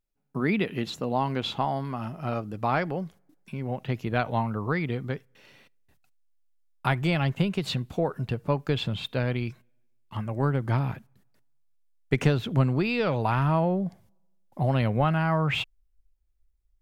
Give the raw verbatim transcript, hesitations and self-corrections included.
read it. It's the longest psalm uh, of the Bible. It won't take you that long to read it, but again, I think it's important to focus and study on the Word of God. Because when we allow only a one-hour